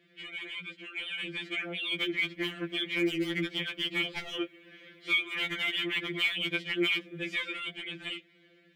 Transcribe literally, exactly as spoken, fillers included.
So we're going to be able to with the street life. This is an opportunity.